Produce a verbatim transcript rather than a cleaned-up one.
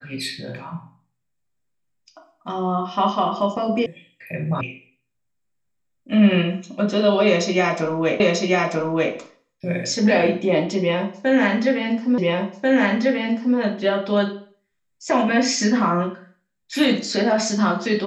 可以吃得到。哦，好好好方便。可以买。嗯，我觉得我也是亚洲胃，也是亚洲胃。对，吃不了一点。这边芬兰这边他们这边芬兰这边他们比较多，像我们食堂最学校食堂最多